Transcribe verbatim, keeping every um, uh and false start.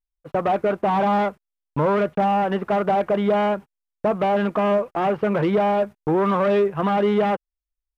सब कर तारा मोर अच्छा निज कर दा करिया सब बैरन को आज संघरिया पूर्ण होए हमारी आस।